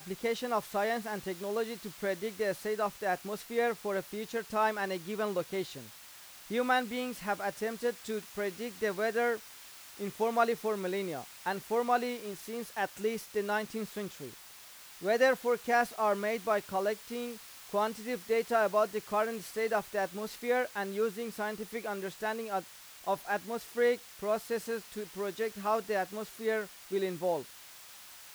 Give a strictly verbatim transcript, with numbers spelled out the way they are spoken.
application of science and technology to predict the state of the atmosphere for a future time and a given location. Human beings have attempted to predict the weather informally for millennia, and formally in since at least the nineteenth century. Weather forecasts are made by collecting quantitative data about the current state of the atmosphere and using scientific understanding of, of atmospheric processes to project how the atmosphere will evolve.